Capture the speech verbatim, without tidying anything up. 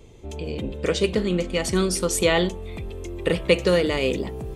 eh, proyectos de investigación social respecto de la E L A.